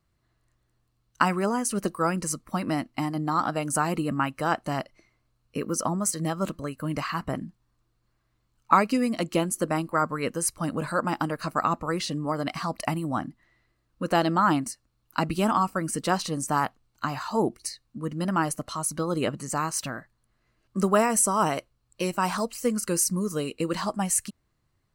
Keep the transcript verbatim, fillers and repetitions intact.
I realized with a growing disappointment and a knot of anxiety in my gut that it was almost inevitably going to happen. Arguing against the bank robbery at this point would hurt my undercover operation more than it helped anyone. With that in mind, I began offering suggestions that I hoped would minimize the possibility of a disaster. The way I saw it, if I helped things go smoothly, it would help my scheme.